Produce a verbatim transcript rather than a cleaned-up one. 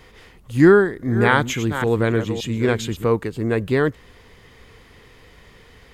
you're, you're naturally full of energy, so you can actually focus. And I guarantee